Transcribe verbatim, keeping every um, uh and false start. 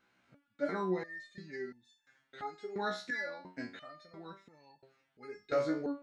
better ways to use content-aware scale and content-aware fill when it doesn't work